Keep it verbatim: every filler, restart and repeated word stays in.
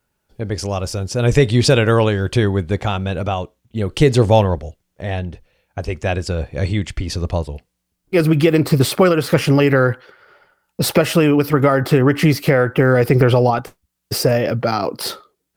It makes a lot of sense. And I think you said it earlier too, with the comment about, you know, kids are vulnerable. And I think that is a, a huge piece of the puzzle. As we get into the spoiler discussion later, especially with regard to Richie's character, I think there's a lot to say about